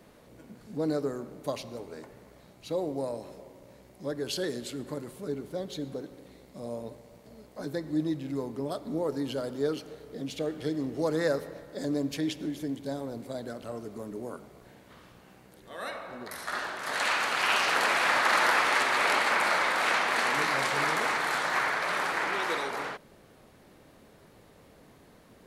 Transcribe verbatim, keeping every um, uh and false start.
one other possibility. So, uh, like I say, it's quite a flight offensive, but uh, I think we need to do a lot more of these ideas and start taking what if, and then chase these things down and find out how they're going to work. All right. A little bit over.